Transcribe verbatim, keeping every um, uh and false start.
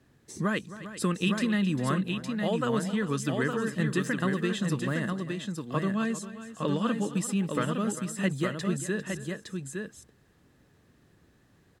Right. So in eighteen ninety-one, all that was here was the river and different elevations of land. Otherwise, a lot of what we see in front of us had yet to exist.